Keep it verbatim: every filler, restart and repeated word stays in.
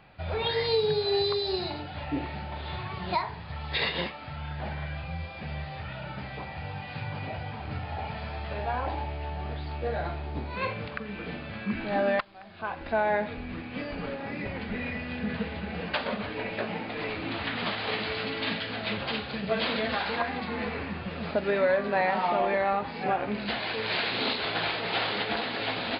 Yeah, we're in my hot car. Said we were in there, so we were all sweating.